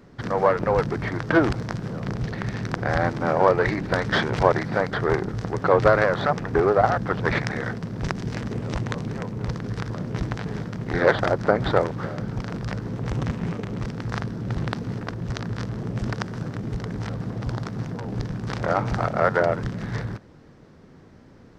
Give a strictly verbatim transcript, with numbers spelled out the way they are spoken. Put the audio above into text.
Nobody know it but you do. And uh, whether he thinks uh, what he thinks, we, because that has something to do with our position here. Yes, I think so. Yeah, I, I doubt it.